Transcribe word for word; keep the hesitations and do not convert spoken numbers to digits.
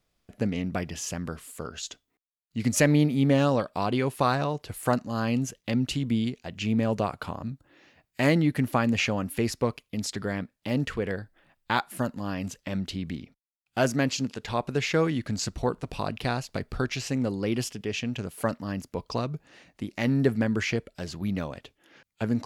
them in by December first. You can send me an email or audio file to frontlinesmtb at gmail dot com. And you can find the show on Facebook, Instagram, and Twitter at FrontlinesMTB. As mentioned at the top of the show, you can support the podcast by purchasing the latest addition to the Frontlines Book Club, The End of Membership as We Know It. I've included